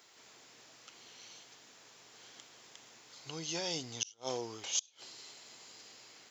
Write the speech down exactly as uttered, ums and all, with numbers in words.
ну я и не жалуюсь